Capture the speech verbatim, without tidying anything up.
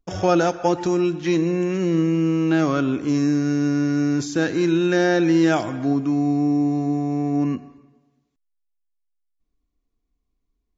خَلَقْتُ الْجِنَّ وَالْإِنسَ إِلَّا لِيَعْبُدُونِ